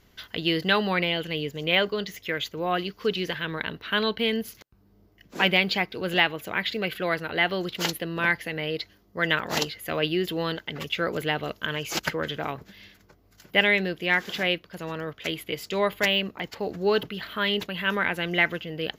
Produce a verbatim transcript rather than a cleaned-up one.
I used no more nails and I used my nail gun to secure it to the wall. You could use a hammer and panel pins. I then checked it was level. So actually my floor is not level, which means the marks I made were not right. So I used one, I made sure it was level, and I secured it all. Then I removed the architrave because I want to replace this door frame. I put wood behind my hammer as I'm leveraging the